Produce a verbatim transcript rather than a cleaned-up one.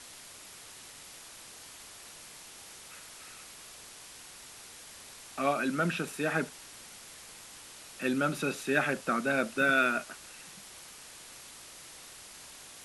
اه الممشى السياحي، الممشى السياحي بتاع دهب ده